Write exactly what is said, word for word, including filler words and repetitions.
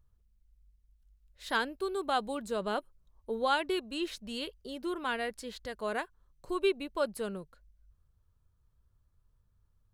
শান্তনুবাবুর জবাব, ওয়ার্ডে বিষ দিয়ে ইঁদুর মারার চেষ্টা করা খুবই বিপজ্জনক